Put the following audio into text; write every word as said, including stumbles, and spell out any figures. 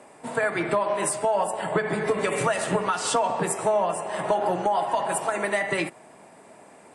Fairy darkness falls, ripping through your flesh with my sharpest claws. Vocal motherfuckers claiming that they